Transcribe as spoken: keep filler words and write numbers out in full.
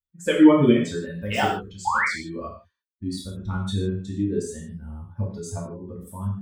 Thanks to everyone who answered, and thanks yeah. to the participants who uh, who spent the time to to do this and uh, helped us have a little bit of fun.